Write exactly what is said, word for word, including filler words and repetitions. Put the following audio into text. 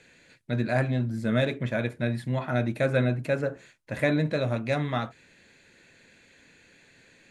نادي الاهلي، نادي الزمالك، مش عارف نادي سموحه، نادي كذا، نادي كذا. تخيل انت لو هتجمع